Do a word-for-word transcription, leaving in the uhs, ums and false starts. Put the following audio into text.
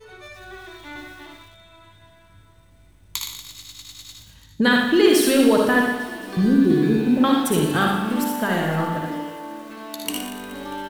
Na place where water mountain and blue sky around am.